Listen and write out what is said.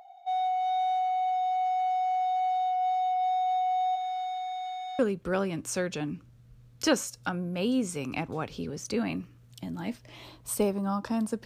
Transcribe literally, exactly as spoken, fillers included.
Really brilliant surgeon, just amazing at what he was doing in life, saving all kinds of